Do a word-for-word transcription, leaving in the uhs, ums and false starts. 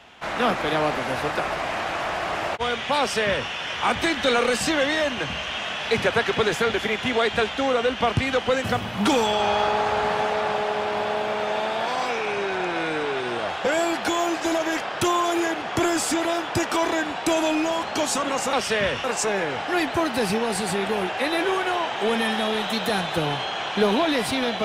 No esperaba otro resultado. Buen pase. Atento, la recibe bien. Este ataque puede ser definitivo a esta altura del partido. Pueden cambiar. ¡Gol! El gol de la victoria. Impresionante. Corren todos locos a abrazarse. No importa si vos haces el gol en el uno o en el noventa y tanto. Los goles sirven para...